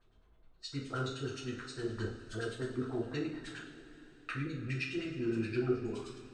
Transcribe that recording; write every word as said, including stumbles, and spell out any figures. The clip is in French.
C'est un seul succès de la fête de comté, puis duché de Genevois.